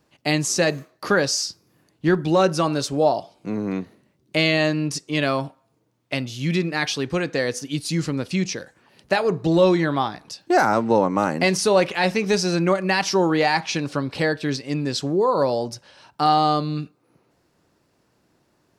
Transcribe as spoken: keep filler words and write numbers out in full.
and said, Chris, your blood's on this wall. Mm-hmm. And, you know, and you didn't actually put it there. It's it's you from the future. That would blow your mind. Yeah, it would blow my mind. And so, like, I think this is a natural reaction from characters in this world. Um,